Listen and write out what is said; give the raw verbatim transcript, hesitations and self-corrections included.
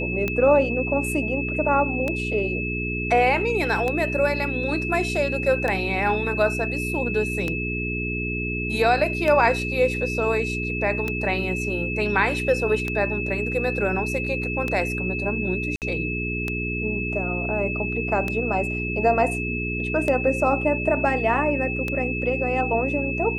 o metrô e não conseguindo porque tava muito cheio. É, menina, o metrô ele é muito mais cheio do que o trem. É um negócio absurdo, assim. E olha que eu acho que as pessoas que pegam trem, assim, tem mais pessoas que pegam trem do que metrô. Eu não sei o que que acontece, que o metrô é muito cheio. Então, é complicado demais. Ainda mais, tipo assim, a pessoa quer trabalhar e vai procurar emprego, aí é longe e não tem opção.